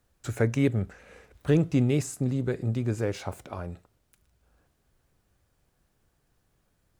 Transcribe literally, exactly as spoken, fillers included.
zu vergeben, bringt die Nächstenliebe in die Gesellschaft ein.